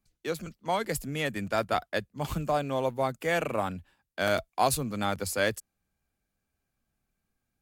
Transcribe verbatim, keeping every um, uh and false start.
jos mä, mä oikeasti mietin tätä, että mä oon tainnut olla vaan kerran ö, asuntonäytössä et